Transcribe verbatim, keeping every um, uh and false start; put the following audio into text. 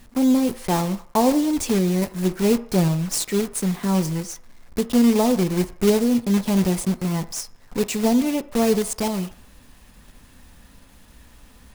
When night fell, all the interior of the great dome, streets and houses, became lighted with brilliant incandescent lamps, which rendered it bright as day.